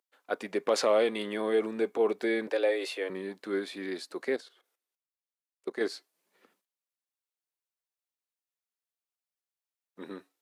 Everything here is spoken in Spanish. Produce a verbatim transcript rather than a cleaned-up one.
¿A ti te pasaba de niño ver un deporte en televisión y tú decir, ¿esto qué es? ¿Esto qué es? Ujú.